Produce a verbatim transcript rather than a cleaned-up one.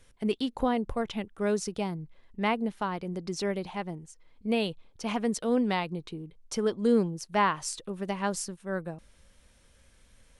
And the equine portent grows again, magnified in the deserted heavens, nay, to heaven's own magnitude, till it looms vast over the house of Virgo.